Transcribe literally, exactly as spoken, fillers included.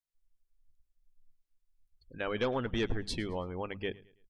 Now we don't want to be up here too long. We want to get